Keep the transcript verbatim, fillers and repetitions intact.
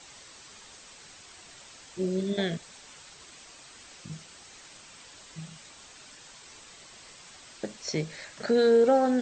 อืม그치. 그런